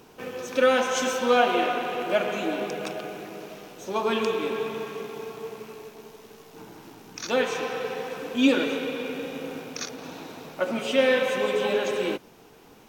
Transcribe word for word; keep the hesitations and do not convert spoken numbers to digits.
Страсть, тщеславие, гордыня, словолюбие. Дальше. Ирод отмечает свой день рождения.